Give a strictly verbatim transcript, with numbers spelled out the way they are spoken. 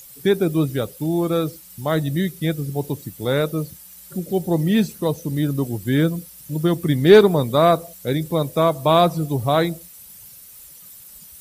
setenta e duas viaturas, mais de mil e quinhentas motocicletas. Um compromisso que eu assumi no meu governo, no meu primeiro mandato, era implantar bases do raio